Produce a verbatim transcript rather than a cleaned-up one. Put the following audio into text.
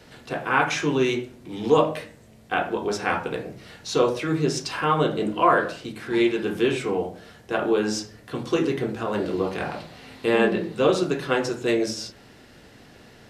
to actually look at what was happening. So through his talent in art, he created a visual that was completely compelling to look at. And those are the kinds of things